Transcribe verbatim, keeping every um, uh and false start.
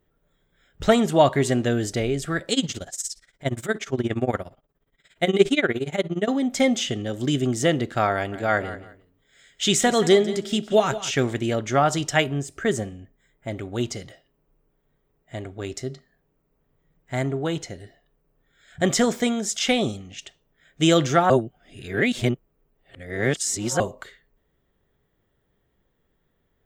Planeswalkers in those days were ageless and virtually immortal, and Nahiri had no intention of leaving Zendikar unguarded. She settled in to keep watch over the Eldrazi Titan's prison, and waited. And waited. And waited. Until things changed. The Eldrazi... Oh, Nahiri sees oak.